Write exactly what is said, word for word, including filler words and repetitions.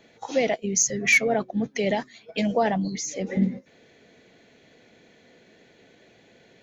kubera ibisebe bishobora kumutera indwara mu bisebe